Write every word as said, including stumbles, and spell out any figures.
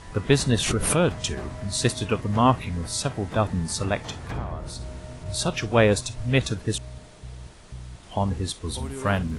The business referred to consisted of the marking of several dozen selected cards, in such a way as to permit of his upon his bosom friend.